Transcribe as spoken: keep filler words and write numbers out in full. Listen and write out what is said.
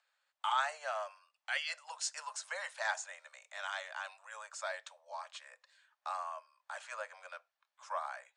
I um, I, it looks it looks very fascinating to me, and I I'm really excited to watch it. Um, I feel like I'm gonna cry